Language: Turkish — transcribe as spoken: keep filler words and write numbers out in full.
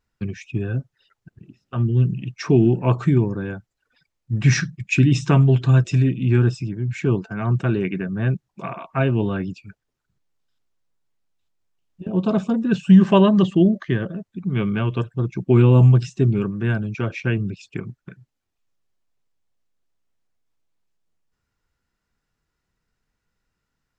dönüştü ya. İstanbul'un çoğu akıyor oraya. Düşük bütçeli İstanbul tatili yöresi gibi bir şey oldu. Yani Antalya'ya gidemeyen A- Ayvalık'a gidiyor. Ya o taraflar bir de suyu falan da soğuk ya. Bilmiyorum ya, o taraflara çok oyalanmak istemiyorum. Bir an önce aşağı inmek istiyorum.